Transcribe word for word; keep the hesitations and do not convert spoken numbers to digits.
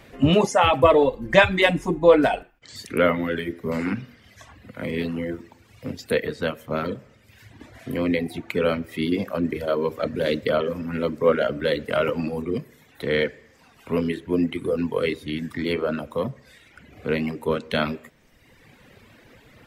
Musa Barrow Gambian football lal. Assalamualaikum. I ñu Mister Essa Fall ñëw neen ci kiram fii on behalf of Ablaye Jallow man la brother Ablaye Jallow Modou te promise bu digoon boy si deliver na ko pare ñu ko tànk